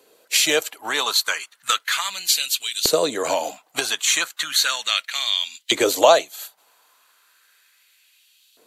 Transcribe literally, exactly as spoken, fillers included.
Shift Real Estate, the common sense way to sell your home. Visit shift to sell dot com because life